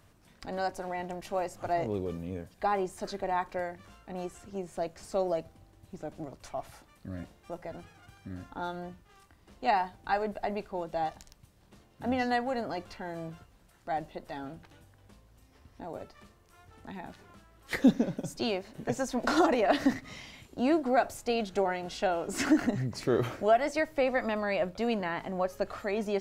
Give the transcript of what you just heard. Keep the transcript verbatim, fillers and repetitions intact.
I know that's a random choice, but I probably I, wouldn't either. God, he's such a good actor, and he's he's like so like he's like real tough. Right. Looking. Right. Um, yeah, I would. I'd be cool with that. Nice. I mean, and I wouldn't like turn Brad Pitt down. I would. I have. Steve, this is from Claudia. You grew up stage dooring shows. It's true. What is your favorite memory of doing that, and what's the craziest